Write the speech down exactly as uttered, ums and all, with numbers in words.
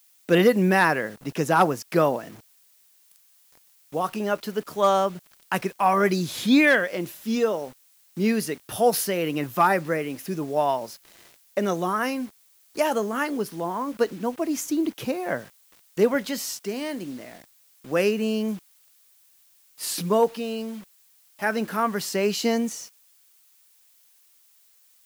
But it didn't matter because I was going. Walking up to the club, I could already hear and feel music pulsating and vibrating through the walls. And the line, yeah, the line was long, but nobody seemed to care. They were just standing there, waiting, smoking, having conversations.